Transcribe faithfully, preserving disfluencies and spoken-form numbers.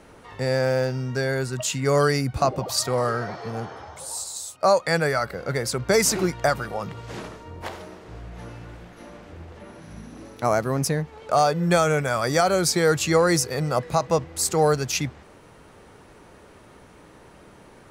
And there's a Chiori pop-up store. In a, oh, and Ayaka. Okay, so basically everyone. Oh, everyone's here? Uh, no, no, no. Ayato's here. Chiori's in a pop-up store that she